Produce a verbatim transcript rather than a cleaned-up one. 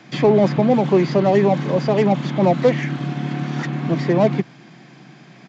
chaud en ce moment, donc ça arrive en, ça arrive en plus qu'on empêche. Donc c'est vrai qu'il